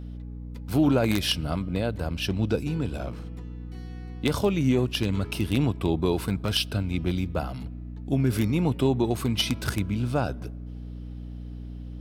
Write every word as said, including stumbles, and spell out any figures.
ואולי ישנם בני אדם שמודעים אליו. יכול להיות שהם מכירים אותו באופן פשטני בליבם, ומבינים אותו באופן שטחי בלבד.